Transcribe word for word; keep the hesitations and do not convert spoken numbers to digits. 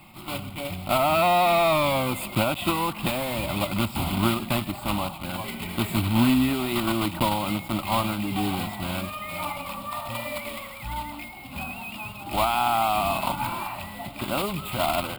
Special K? Oh, Special K. I this is really, thank you so much, man. This is really, really cool, and it's an honor to do this, man. Wow. Globetrotter.